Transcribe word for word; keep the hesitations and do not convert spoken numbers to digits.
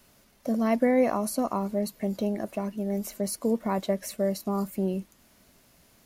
The library also offers printing of documents for school projects for a small fee.